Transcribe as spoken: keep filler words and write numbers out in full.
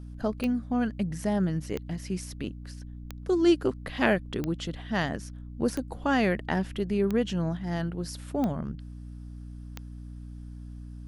Tulkinghorn examines it as he speaks. The legal character which it has was acquired after the original hand was formed.